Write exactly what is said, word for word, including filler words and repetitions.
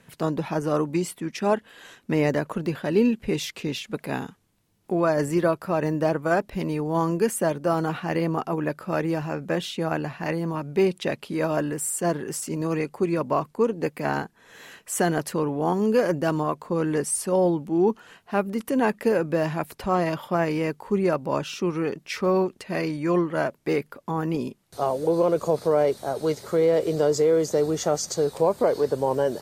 افتان دو هزار و بیست و چهار میاده کردی خلیل پیشکش بکه. وزیر کارندر و پنی وانگ سردان حریم اولکاری هفبش یا لحریم بیچک یا سر سینور کوریا باکرد که سناتور وانگ دما کل سال بو هفدیتنک به هفتای خواهی کوریا باشور چو تیول را بیک آنی. Uh, we want to cooperate uh, with Korea in those areas they wish us to cooperate with them on. And